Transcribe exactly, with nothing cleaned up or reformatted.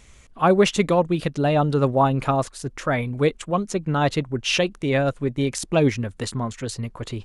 I wish to God we could lay under the wine casks a train which, once ignited, would shake the earth with the explosion of this monstrous iniquity.